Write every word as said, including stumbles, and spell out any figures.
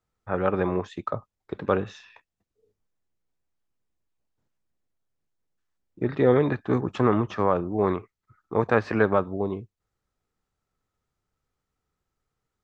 hablar de música. ¿Qué te parece? Y últimamente estuve escuchando mucho Bad Bunny. Me gusta decirle Bad Bunny.